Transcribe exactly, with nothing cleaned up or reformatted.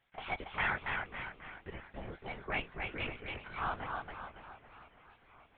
I had to sound, sound, sound, but it's been great, great, great, great, calm, calm, calm.